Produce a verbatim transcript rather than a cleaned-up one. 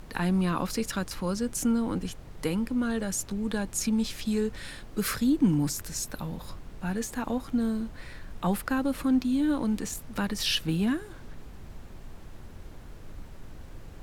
einem ja Aufsichtsratsvorsitzende und ich denke mal, dass du da ziemlich viel befrieden musstest auch. War das da auch eine Aufgabe von dir und ist, war das schwer?